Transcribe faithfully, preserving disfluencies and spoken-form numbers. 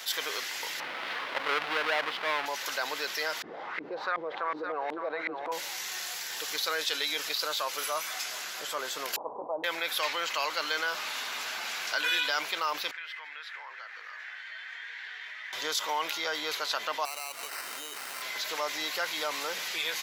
इसके ऑपरेट किया गया। आप उसका हम आपको डेमो देते हैं कि किस तरह फर्स्ट टाइम आप ऑन करेंगे इसको तो किस तरह चलेगी और किस तरह सॉफ्टवेयर का इंस्टॉलेशन होगा। सबसे पहले हमने एक सॉफ्टवेयर इंस्टॉल कर लेना है एल ई डी लैम्प के नाम से, फिर इसको हमने इसको ऑन कर देना। ये इसको ऑन किया, ये इसका सेटअप आ रहा है। तो ये उसके बाद ये क्या किया हमने